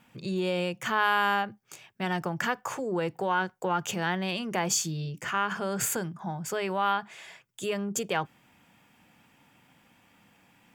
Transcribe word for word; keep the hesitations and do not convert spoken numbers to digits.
伊的较咩来讲较酷的歌歌曲安尼，应该是较好耍吼，所以我拣即条。